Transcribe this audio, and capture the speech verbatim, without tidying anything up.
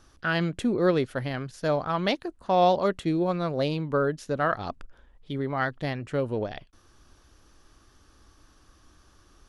I'm too early for him, so I'll make a call or two on the lame birds that are up," he remarked and drove away.